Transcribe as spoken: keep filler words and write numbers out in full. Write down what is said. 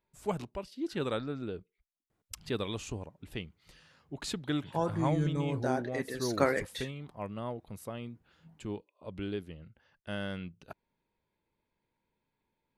في واحد البارتيه تيهضر على تيهضر على الشهره الفيم وكتب قال لك how many who once rose to fame are now consigned to oblivion and